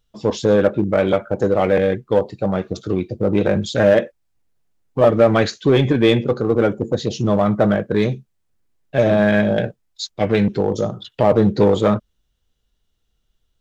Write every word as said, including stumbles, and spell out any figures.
forse la più bella cattedrale gotica mai costruita, quella di Reims. È, guarda, ma se tu entri dentro, credo che l'altezza sia su novanta metri, è spaventosa, spaventosa.